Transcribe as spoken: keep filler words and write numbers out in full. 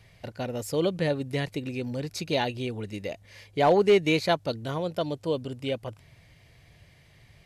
ಸರ್ಕಾರದ ಸೌಲಭ್ಯ ವಿದ್ಯಾರ್ಥಿಗಳಿಗೆ ಮರೀಚಿಕೆ ಆಗಿಯೇ ಉಳಿದಿದೆ. ಯಾವುದೇ ದೇಶ ಪ್ರಜ್ಞಾವಂತ ಮತ್ತು ಅಭಿವೃದ್ಧಿಯ ಪಥ